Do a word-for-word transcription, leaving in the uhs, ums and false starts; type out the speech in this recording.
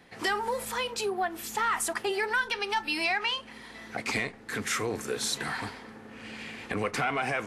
Then we'll find you one fast, okay? You're not giving up, you hear me? I can't control this, darling. And what time I have